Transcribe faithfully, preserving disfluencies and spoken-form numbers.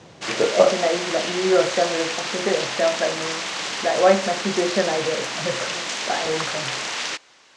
As in like you, like you yourself, you frustrated yourself, like you, like why is my situation like that? But I won't come.